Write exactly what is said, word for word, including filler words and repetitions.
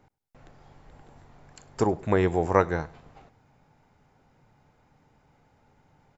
труп моего врага